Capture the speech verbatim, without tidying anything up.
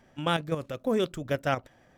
mangĩhota kũhe ũtungata